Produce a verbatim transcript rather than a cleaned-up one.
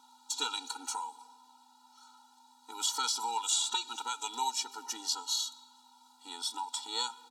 still in control. It was first of all a statement about the lordship of Jesus. He is not here.